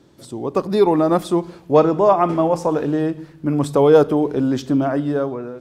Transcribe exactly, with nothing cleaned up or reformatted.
وتقديره لنفسه ورضاه عما وصل إليه من مستوياته الاجتماعية.